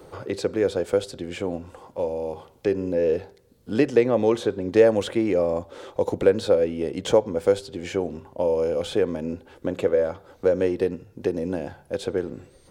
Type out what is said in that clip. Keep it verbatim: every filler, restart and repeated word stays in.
etablere sig i første division, og den øh, lidt længere målsætning, det er måske at, at kunne blande sig i, i toppen af første division, og, og se om man, man kan være, være med i den, den ende af, af tabellen.